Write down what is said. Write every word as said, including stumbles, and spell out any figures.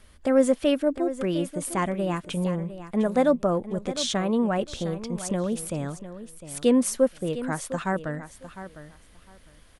There was a favorable was a breeze favorable this Saturday breeze afternoon, Saturday and the little boat with its shining white paint and snowy sail skimmed swiftly across the harbor.